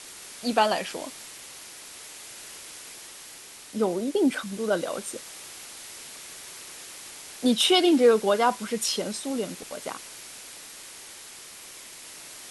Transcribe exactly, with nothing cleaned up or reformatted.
一般来说有一定程度的了解。你确定这个国家不是前苏联国家？